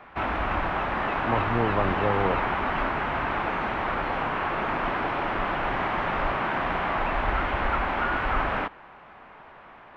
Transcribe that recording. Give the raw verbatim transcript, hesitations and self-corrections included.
Махнул ванзавод.